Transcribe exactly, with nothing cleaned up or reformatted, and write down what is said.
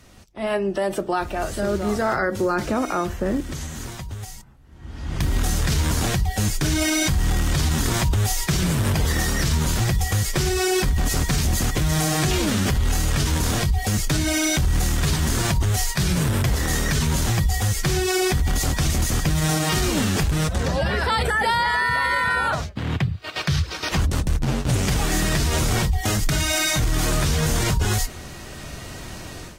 And then it's a blackout. So these are our blackout outfits.